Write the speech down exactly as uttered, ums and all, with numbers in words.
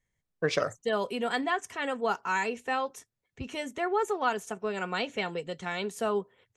For sure. Still, you know, and that's kind of what I felt, because there was a lot of stuff going on in my family at the time. So